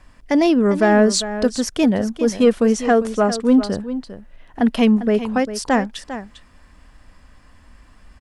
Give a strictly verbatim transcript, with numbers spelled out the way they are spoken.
A neighbour of ours, Doctor Skinner, was here for his health last winter, and came away quite stout.